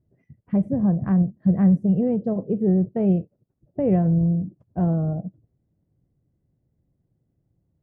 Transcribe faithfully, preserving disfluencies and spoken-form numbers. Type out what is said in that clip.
还是很安很安心，因为就一直被被人呃